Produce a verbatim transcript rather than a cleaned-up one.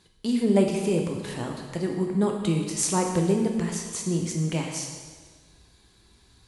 Even Lady Theobald felt that it would not do to slight Belinda Bassett's niece and guest.